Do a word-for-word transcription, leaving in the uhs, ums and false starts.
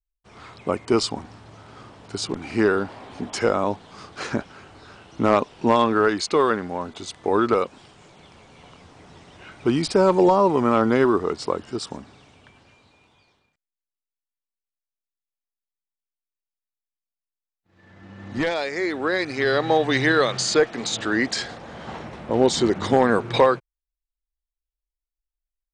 like this one. This one here, you can tell, not longer at your store anymore, just boarded up. We used to have a lot of them in our neighborhoods, like this one. Yeah, hey, Ren here. I'm over here on second street, almost to the corner park.